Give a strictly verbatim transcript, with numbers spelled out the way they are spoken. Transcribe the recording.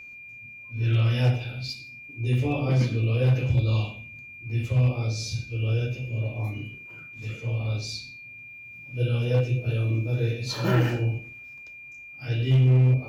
ولایت هست، دفاع از ولایت خدا، دفاع از ولایت قرآن، دفاع از ولایت پیامبر اسلام و علیم و